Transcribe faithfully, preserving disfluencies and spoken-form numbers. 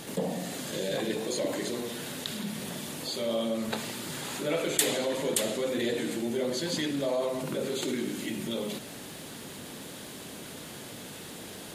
eh, rett på sak, liksom. Så det er første gang jeg har foredrag på en ren U F O-konferanse, siden da dette store utvidet.